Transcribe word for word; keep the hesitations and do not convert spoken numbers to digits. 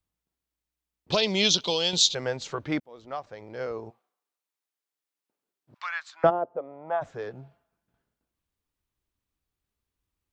Playing musical instruments for people is nothing new. But it's not the method